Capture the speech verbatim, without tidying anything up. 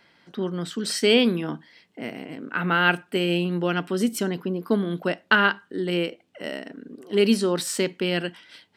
Saturno sul segno, eh, a Marte in buona posizione, quindi comunque ha le, eh, le risorse per